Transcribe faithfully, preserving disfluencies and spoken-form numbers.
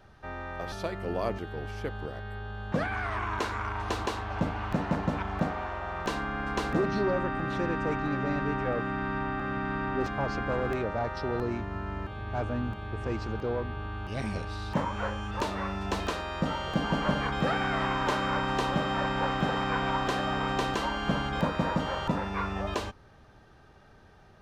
A psychological shipwreck. Would you ever consider taking advantage of this possibility of actually having the face of a dog? Yes.